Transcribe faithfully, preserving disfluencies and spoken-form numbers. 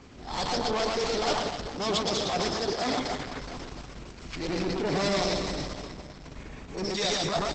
आतंकवाद के खिलाफ मैं उसका स्वागत करता हूँ। फिर मित्र हैं उनके